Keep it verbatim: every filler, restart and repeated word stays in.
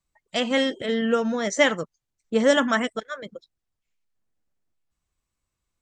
es el, el lomo de cerdo y es de los más económicos.